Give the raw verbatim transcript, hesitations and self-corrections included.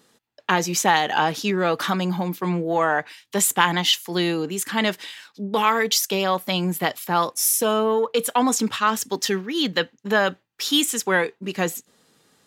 as you said, a hero coming home from war, the Spanish flu, these kind of large-scale things that felt so, it's almost impossible to read the the pieces where, because